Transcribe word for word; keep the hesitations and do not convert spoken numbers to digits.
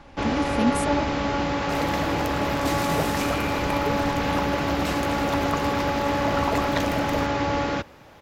Do you think so?